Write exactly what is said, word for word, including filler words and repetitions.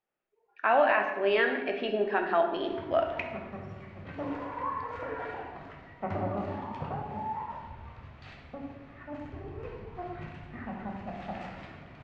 I will ask Liam if he can come help me look.